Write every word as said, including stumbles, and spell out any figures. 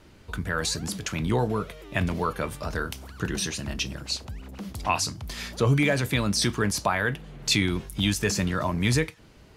comparisons between your work and the work of other producers and engineers. Awesome. So I hope you guys are feeling super inspired to use this in your own music.